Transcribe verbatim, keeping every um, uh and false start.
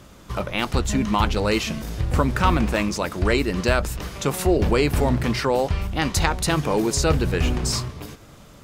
of amplitude modulation, from common things like rate and depth to full waveform control and tap tempo with subdivisions.